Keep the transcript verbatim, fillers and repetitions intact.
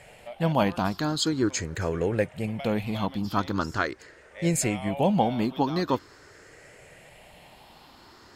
因為大家需要全球努力應對氣候變化嘅問題。現時如果冇美國呢一個